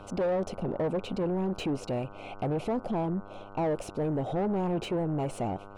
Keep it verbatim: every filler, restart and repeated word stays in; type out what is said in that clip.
Doyle to come over to dinner on Tuesday, and if he'll come, I'll explain the whole matter to him myself.